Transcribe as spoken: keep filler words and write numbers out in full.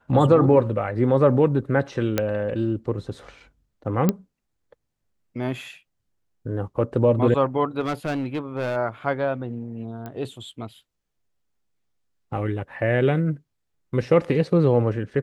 ماذر مظبوط. بورد بقى، عايزين ماذر بورد تماتش ال- البروسيسور. تمام. ماشي. نحط برضو ل- ماذر بورد مثلا نجيب آه، حاجة من آه، اسوس مثلا. هقول لك حالا. مش شرط اسوس، هو مش الفكره